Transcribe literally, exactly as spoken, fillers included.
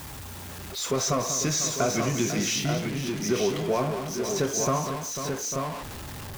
soixante-six avenue de Vichy, zéro trois, sept cents, sept cents.